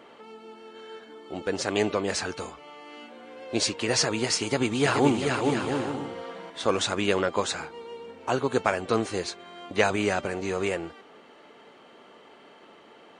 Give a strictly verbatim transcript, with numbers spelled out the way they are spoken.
Un pensamiento me asaltó. Ni siquiera sabía si ella vivía aún. Solo sabía una cosa, algo que para entonces ya había aprendido bien.